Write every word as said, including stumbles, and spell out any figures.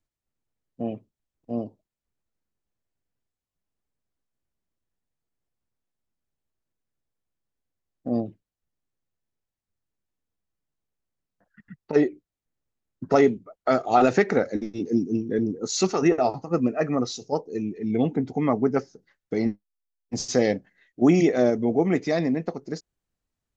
مم. مم. مم. طيب. طيب، آه، على فكرة ال- ال- ال- الصفة دي أعتقد من أجمل الصفات ال- اللي ممكن تكون موجودة في في إنسان. وبجملة يعني إن أنت كنت لسه